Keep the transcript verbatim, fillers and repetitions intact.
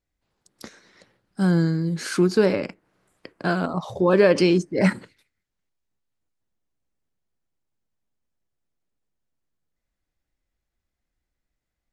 嗯，赎罪，呃，活着这一些。